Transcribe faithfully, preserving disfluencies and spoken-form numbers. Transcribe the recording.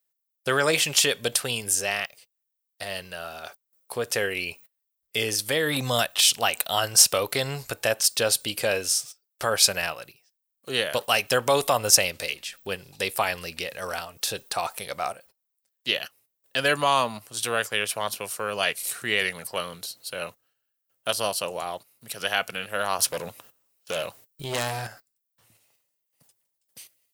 the relationship between Zach and uh, Qatari is very much like unspoken, but that's just because personality. Yeah. But like they're both on the same page when they finally get around to talking about it. Yeah. And their mom was directly responsible for like creating the clones, so that's also wild because it happened in her hospital. So yeah.